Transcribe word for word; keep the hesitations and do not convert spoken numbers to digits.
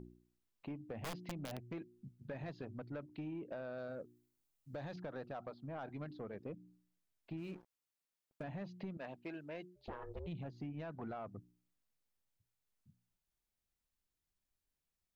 कि बहस थी, महफिल बहस है मतलब कि बहस कर रहे थे आपस में, आर्ग्यूमेंट्स हो रहे थे कि बहस थी महफिल में चांदनी हंसी या गुलाब।